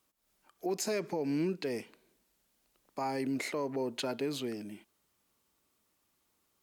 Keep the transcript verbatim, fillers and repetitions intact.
Uthepho Mde by Mhlobo Jadezweni.